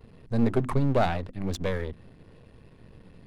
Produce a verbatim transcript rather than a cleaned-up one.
Then the good queen died and was buried.